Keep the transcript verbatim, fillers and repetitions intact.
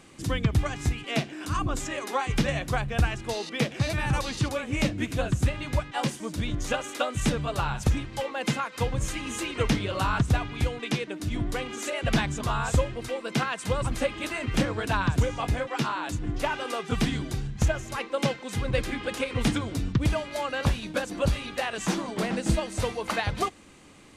Bringing fresh air, I'ma sit right there, crack an ice cold beer. Hey man, I wish you were here, because anywhere else would be just uncivilized. People met taco, it's easy to realize that we only get a few ranges and to maximize. So before the tide swells, I'm taking in paradise with my pair of eyes. Gotta love the view, just like the locals when they prepacados do. We don't wanna leave, best believe that it's true, and it's so so a fact.